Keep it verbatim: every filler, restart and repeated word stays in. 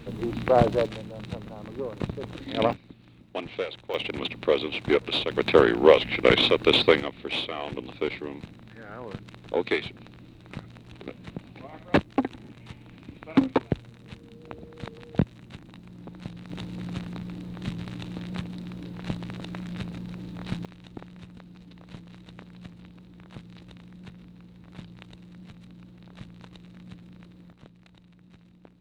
You advise that been done some time ago. Hello? One fast question, Mister President. Should be up to Secretary Rusk. Should I set this thing up for sound in the fish room? Yeah, I would. Okay, sir.